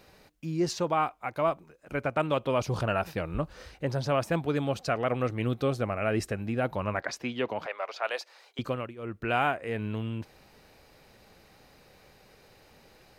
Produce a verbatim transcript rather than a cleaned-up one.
y eso va acaba retratando a toda su generación, ¿no? En San Sebastián pudimos charlar unos minutos de manera distendida con Ana Castillo, con Jaime Rosales y con Oriol Pla en un